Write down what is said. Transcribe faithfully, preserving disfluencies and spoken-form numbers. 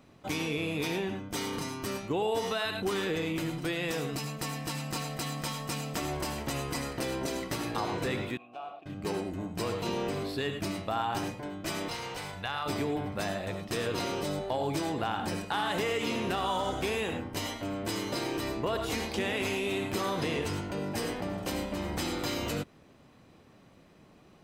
Go back where you've been. I begged you not to go, but you said goodbye. Now you're back telling all your lies. I hear you knocking, but you can't come in.